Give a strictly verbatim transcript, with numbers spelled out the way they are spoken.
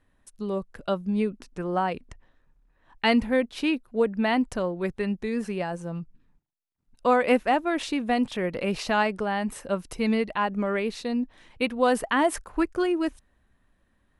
look of mute delight, and her cheek would mantle with enthusiasm. Or if ever she ventured a shy glance of timid admiration, it was as quickly with